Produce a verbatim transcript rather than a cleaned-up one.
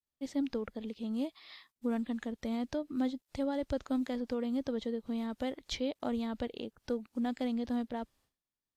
इसे हम तोड़ कर लिखेंगे, गुणनखंड करते हैं। तो मध्य वाले पद को हम कैसे तोड़ेंगे, तो बच्चों देखो यहाँ पर छः और यहाँ पर एक, तो गुना करेंगे तो हमें प्राप्त